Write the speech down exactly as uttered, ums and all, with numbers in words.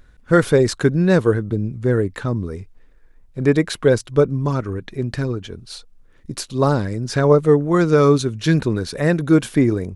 Her face could never have been very comely, and it expressed but moderate intelligence. Its lines, however, were those of gentleness and good feeling,